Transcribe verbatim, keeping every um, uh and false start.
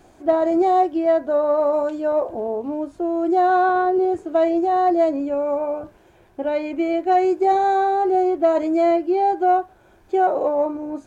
Darnie giedojo, o musunelis vainelėn jo. Raibi gaideliai dar negiedo, čia o mūsų